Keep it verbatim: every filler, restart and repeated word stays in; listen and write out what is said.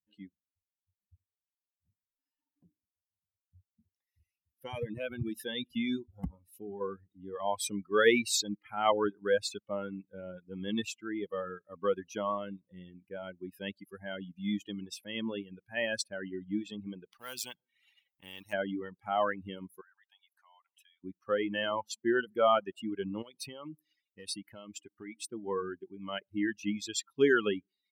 you. Father in heaven, we thank you uh, for your awesome grace and power that rests upon uh, the ministry of our, our brother John. And God, we thank you for how you've used him and his family in the past, how you're using him in the present, and how you are empowering him for everything you've called him to. We pray now, Spirit of God, that you would anoint him as he comes to preach the word, that we might hear Jesus clearly